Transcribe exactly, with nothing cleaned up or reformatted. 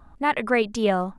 Not a great deal.